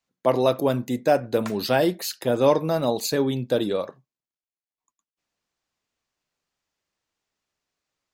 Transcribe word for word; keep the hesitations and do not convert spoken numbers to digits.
Per la quantitat de mosaics que adornen el seu interior.